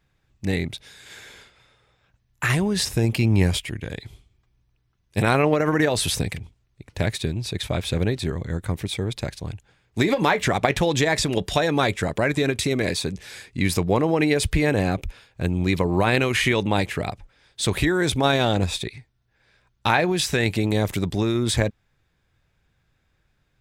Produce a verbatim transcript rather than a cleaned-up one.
names. I was thinking yesterday, and I don't know what everybody else was thinking. You can text in six five seven eight zero, Air Comfort Service text line. Leave a mic drop. I told Jackson we'll play a mic drop right at the end of T M A. I said, use the one oh one E S P N app and leave a Rhino Shield mic drop. So here is my honesty. I was thinking after the Blues had